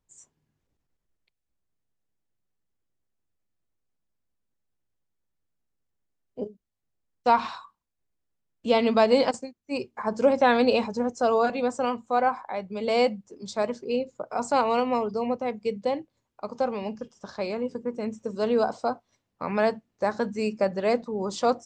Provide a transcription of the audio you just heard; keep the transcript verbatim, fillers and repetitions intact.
صح. يعني بعدين اصل انت هتروحي تعملي ايه؟ هتروحي تصوري مثلا فرح، عيد ميلاد، مش عارف ايه، فاصلا اولا الموضوع متعب جدا اكتر ما ممكن تتخيلي. فكرة ان انت تفضلي واقفة وعمالة تاخدي كادرات وشوتس